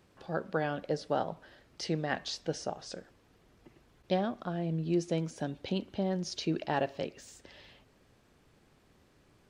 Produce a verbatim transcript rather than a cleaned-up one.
part brown as well to match the saucer. Now I am using some paint pens to add a face.